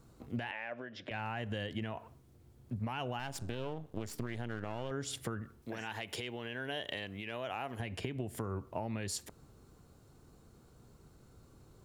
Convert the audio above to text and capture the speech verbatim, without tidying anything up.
the average guy that, you know, my last bill was three hundred dollars for when I had cable and internet. And you know what? I haven't had cable for almost